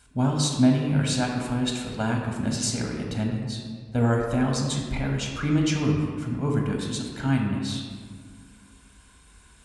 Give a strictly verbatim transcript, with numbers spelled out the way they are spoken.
Whilst many are sacrificed for lack of necessary attendance, there are thousands who perish prematurely from overdoses of kindness.